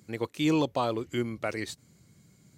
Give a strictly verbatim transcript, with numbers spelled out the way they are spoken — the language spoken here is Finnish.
niin kuin kilpailuympäristö